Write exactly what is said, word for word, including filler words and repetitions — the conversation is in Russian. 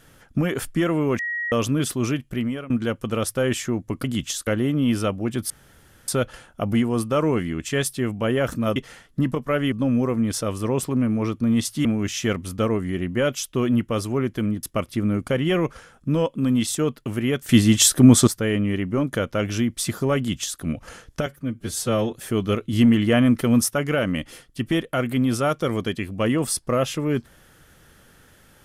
Мы в первую очередь должны служить примером для подрастающего поколения и заботиться об его здоровье. Участие в боях на непоправимом уровне со взрослыми может нанести ему ущерб здоровью ребят, что не позволит им иметь спортивную карьеру, но нанесет вред физическому состоянию ребенка, а также и психологическому. Так написал Федор Емельяненко в Инстаграме. Теперь организатор вот этих боев спрашивает,